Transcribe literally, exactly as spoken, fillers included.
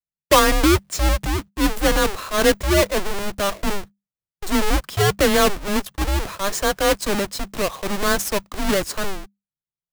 पांडित जी एकजना भारतीय अभिनेता हुन् जो मुख्यतया भोजपुरी भाषाका चलचित्रहरूमा सक्रिय छन्।